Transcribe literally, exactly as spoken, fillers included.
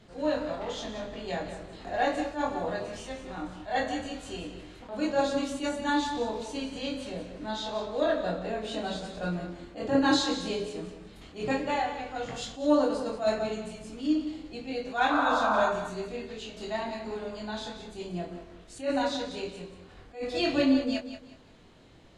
Какое хорошее мероприятие. Ради кого? Ради всех нас, ради детей. Вы должны все знать, что все дети нашего города, да и вообще нашей страны, это наши дети. И когда я прихожу в школу, выступаю перед детьми, и перед вами, уважаемые родители, перед учителями, говорю, не наших детей нет. Все наши дети. Какие бы они ни были.